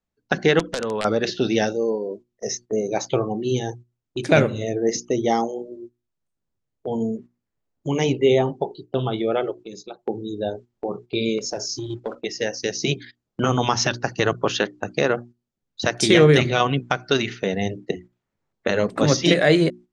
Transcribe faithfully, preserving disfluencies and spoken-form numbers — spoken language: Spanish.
taquero, pero haber estudiado este, gastronomía y Claro, tener este, ya un, un- una idea un poquito mayor a lo que es la comida, por qué es así, por qué se hace así, no nomás ser taquero por ser taquero. O sea, que sí, ya obvio. tenga un impacto diferente. Pero pues Como te, sí, ahí